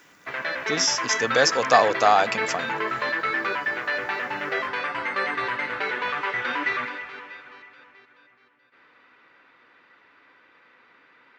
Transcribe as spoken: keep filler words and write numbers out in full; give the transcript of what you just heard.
This is the best otak-otak I can find.